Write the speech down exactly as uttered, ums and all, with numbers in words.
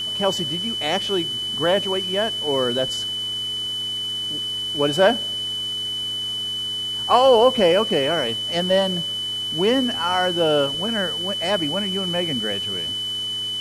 Kelsey, did you actually graduate yet, or that's, what is that? Oh, okay, okay, all right. And then when are the, when are, when, Abby, when are you and Megan graduating?